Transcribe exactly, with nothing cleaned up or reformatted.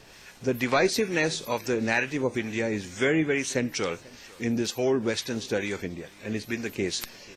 The divisiveness of the narrative of India is very, very central in this whole Western study of India, and it's been the case.